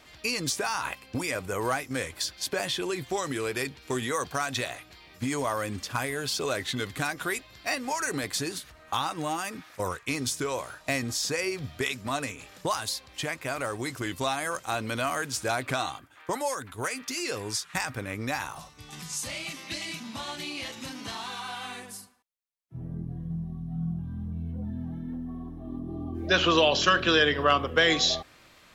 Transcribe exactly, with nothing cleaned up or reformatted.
In stock, we have the right mix, specially formulated for your project. View our entire selection of concrete and mortar mixes online or in-store and save big money. Plus, check out our weekly flyer on menards dot com for more great deals happening now. Save big money at Menards. This was all circulating around the base.